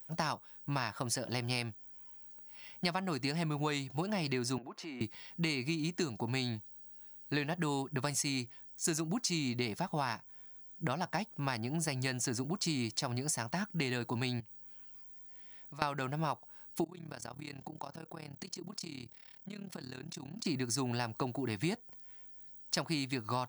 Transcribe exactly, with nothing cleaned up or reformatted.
sáng tạo mà không sợ lem nhem. Nhà văn nổi tiếng Hemingway mỗi ngày đều dùng bút chì để ghi ý tưởng của mình. Leonardo da Vinci sử dụng bút chì để phác họa. Đó là cách mà những danh nhân sử dụng bút chì trong những sáng tác đề đời của mình. Vào đầu năm học, phụ huynh và giáo viên cũng có thói quen tích trữ bút chì, nhưng phần lớn chúng chỉ được dùng làm công cụ để viết. Trong khi việc gọt